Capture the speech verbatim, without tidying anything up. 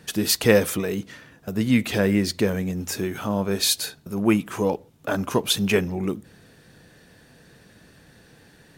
this carefully. Uh, the U K is going into harvest. The wheat crop and crops in general look